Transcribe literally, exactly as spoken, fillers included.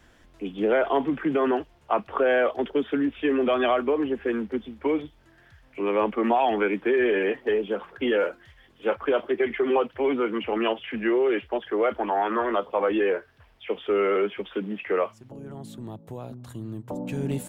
je dirais, un peu plus d'un an. Après, entre celui-ci et mon dernier album, j'ai fait une petite pause. J'en avais un peu marre, en vérité, et, et j'ai repris, euh, j'ai repris après quelques mois de pause. Je me suis remis en studio, et je pense que ouais, pendant un an, on a travaillé sur ce, sur ce disque-là. C'est brûlant sous ma poitrine, pour que les